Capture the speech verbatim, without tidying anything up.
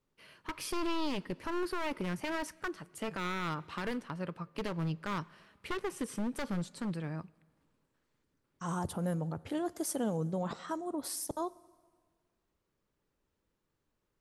확실히 그 평소에 그냥 생활 습관 자체가 바른 자세로 바뀌다 보니까 필라테스 진짜 전 추천드려요. 아, 저는 뭔가 필라테스라는 운동을 함으로써